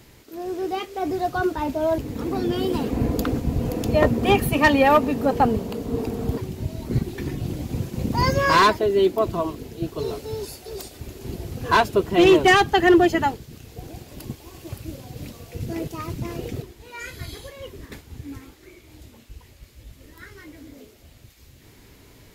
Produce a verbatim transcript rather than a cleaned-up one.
যদি একটা দূরে কম পাই তো আমল নেই নাই এ দেখছি খালি অভিজ্ঞতা নেই হাঁস এই যে প্রথম ই করলাম হাঁস তো খাই এই দাও তো খান বসে দাও